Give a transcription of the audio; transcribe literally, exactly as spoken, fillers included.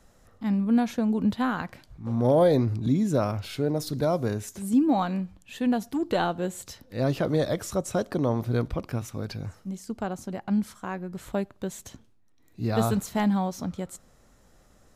Einen wunderschönen guten Tag. Moin, Lisa. Schön, dass du da bist. Simon, schön, dass du da bist. Ja, ich habe mir extra Zeit genommen für den Podcast heute. Finde ich super, dass du der Anfrage gefolgt bist. Ja. Bis ins Fanhaus und jetzt